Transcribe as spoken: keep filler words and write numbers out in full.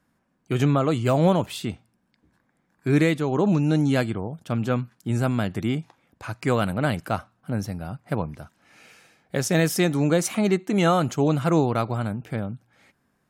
요즘 말로 영혼 없이 의례적으로 묻는 이야기로 점점 인사말들이 바뀌어가는 건 아닐까 하는 생각 해봅니다. 에스엔에스에 누군가의 생일이 뜨면 좋은 하루라고 하는 표현